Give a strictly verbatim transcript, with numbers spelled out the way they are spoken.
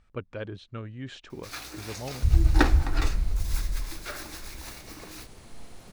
but that is no use to us for the moment.